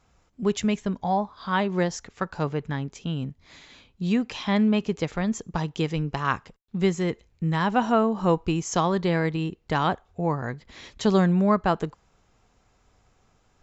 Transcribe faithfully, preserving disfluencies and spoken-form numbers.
which makes them all high risk for COVID nineteen. You can make a difference by giving back. Visit Navajo Hopi Solidarity dot org to learn more about the